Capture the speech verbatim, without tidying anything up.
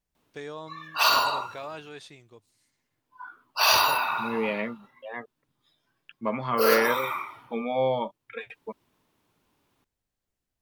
Peón, perdón, caballo de cinco. Muy bien, muy bien. Vamos a ver cómo responde.